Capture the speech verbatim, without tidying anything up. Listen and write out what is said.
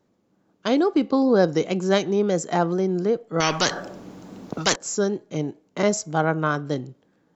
I know people who have the exact name as Evelyn Lip, Robert Ibbetson and S Varathan